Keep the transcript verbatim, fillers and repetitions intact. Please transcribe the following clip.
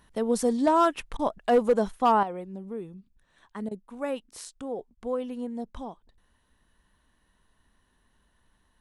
There was a large pot over the fire in the room, and a great stork boiling in the pot.